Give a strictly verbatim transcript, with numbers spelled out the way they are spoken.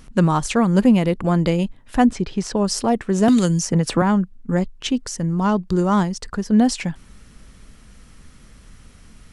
The master, on looking at it one day, fancied he saw a slight resemblance in its round red cheeks and mild blue eyes to Clytemnestra.